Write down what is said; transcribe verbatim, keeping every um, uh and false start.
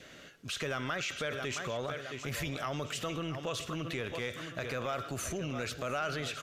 se calhar mais perto da escola. Enfim, há uma questão que eu não posso prometer, que é acabar com o fumo nas paragens